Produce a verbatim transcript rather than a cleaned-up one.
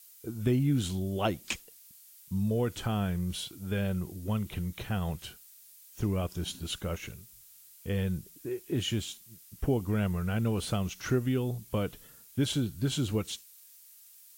they use like more times than one can count throughout this discussion. And it's just poor grammar. And I know it sounds trivial, but this is this is what's